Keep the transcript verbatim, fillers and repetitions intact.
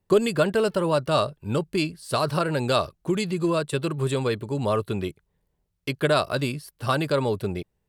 కొన్ని గంటల తరువాత, నొప్పి సాధారణంగా కుడి దిగువ చతుర్భుజం వైపుకు మారుతుంది, ఇక్కడ అది స్థానికరమవుతుంది.